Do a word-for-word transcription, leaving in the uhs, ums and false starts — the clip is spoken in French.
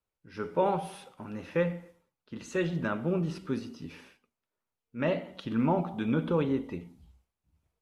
Je pense, en effet, qu'il s'agit d'un bon dispositif, mais qu'il manque de notoriété.